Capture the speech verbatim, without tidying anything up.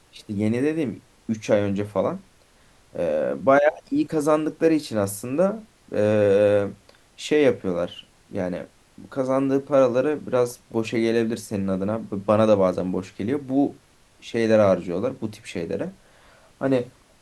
İşte yeni dedim üç ay önce falan. Ee, bayağı iyi kazandıkları için aslında ee, şey yapıyorlar. Yani kazandığı paraları biraz boşa gelebilir senin adına. Bana da bazen boş geliyor. Bu şeylere harcıyorlar. Bu tip şeylere. Hani